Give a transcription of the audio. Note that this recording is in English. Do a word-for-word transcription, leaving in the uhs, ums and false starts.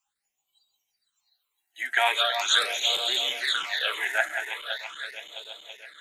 You guys are really every